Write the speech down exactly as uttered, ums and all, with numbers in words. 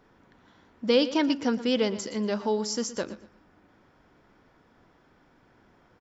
They can be confident in the whole system.